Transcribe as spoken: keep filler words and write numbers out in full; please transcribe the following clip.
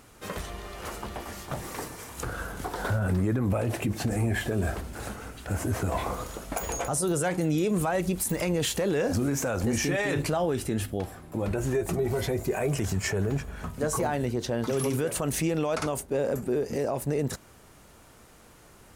Ja, in jedem Wald gibt es eine enge Stelle. Das ist so. Hast du gesagt, in jedem Wald gibt es eine enge Stelle? So ist das. Michel. Den klaue ich den Spruch. Aber das ist jetzt wahrscheinlich die eigentliche Challenge. Das ist die eigentliche Challenge. Aber die wird von vielen Leuten auf, äh, auf eine Interesse